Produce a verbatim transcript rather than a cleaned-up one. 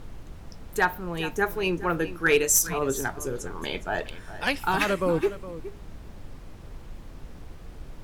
Definitely, definitely, definitely one of the greatest television episodes ever made. But I thought uh, about